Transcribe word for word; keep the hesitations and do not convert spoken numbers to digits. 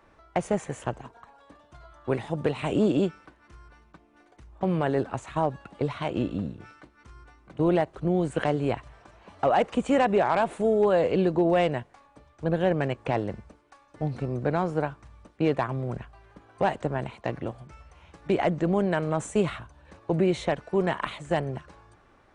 أساس الصداقة، والحب الحقيقي هم للأصحاب الحقيقيين، دول كنوز غالية. أوقات كتيرة بيعرفوا اللي جوانا من غير ما نتكلم، ممكن بنظرة بيدعمونا وقت ما نحتاج لهم، بيقدموا لنا النصيحة وبيشاركونا أحزاننا